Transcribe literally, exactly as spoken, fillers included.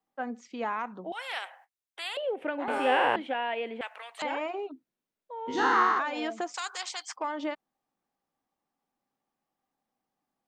frango desfiado. Ué, tem o frango desfiado já, ele já pronto já? Tem. Já. Aí você só deixa descongelar.